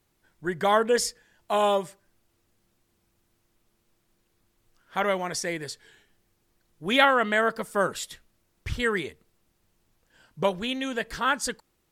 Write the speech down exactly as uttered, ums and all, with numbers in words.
regardless of, how do I want to say this? We are America first, period. But we knew the consequences